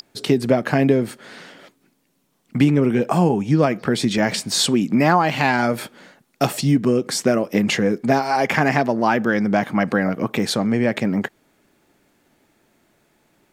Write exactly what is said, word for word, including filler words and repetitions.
kids about kind of being able to go, oh, you like Percy Jackson, sweet. Now I have a few books that'll interest. That I kind of have a library in the back of my brain. Like, okay, so maybe I can